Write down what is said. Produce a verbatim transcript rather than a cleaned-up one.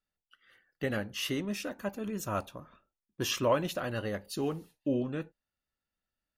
Denn ein chemischer Katalysator beschleunigt eine Reaktion ohne